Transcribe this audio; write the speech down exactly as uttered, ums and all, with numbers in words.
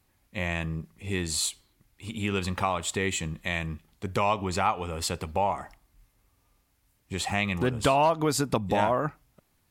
and his he, he lives in College Station, and the dog was out with us at the bar, just hanging with us. The dog was at the bar?